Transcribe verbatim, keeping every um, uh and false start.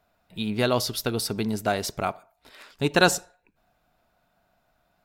I wiele osób z tego sobie nie zdaje sprawy. No i teraz